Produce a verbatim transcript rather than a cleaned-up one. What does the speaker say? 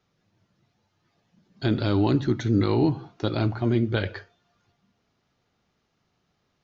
And I want you to know that I'm coming back.